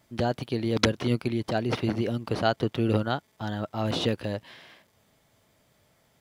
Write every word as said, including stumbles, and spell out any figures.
जाति के लिए अभ्यर्थियों के लिए चालीस फीसदी अंक के साथ उत्तीर्ण होना आवश्यक है।